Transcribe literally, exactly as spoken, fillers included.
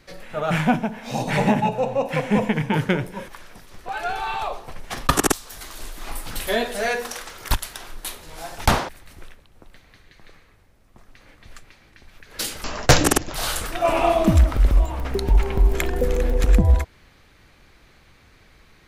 Ça va. Prête. Prête.